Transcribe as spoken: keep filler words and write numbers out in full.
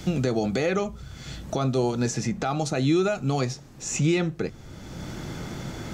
de bombero, cuando necesitamos ayuda, no, es siempre.